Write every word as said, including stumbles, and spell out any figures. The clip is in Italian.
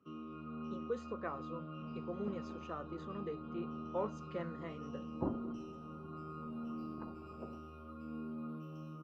In questo caso, i comuni associati sono detti "Ortsgemeinde".